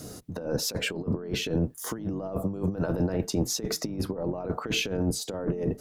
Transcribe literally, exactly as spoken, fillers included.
the sexual liberation, free love movement of the nineteen sixties, where a lot of Christians started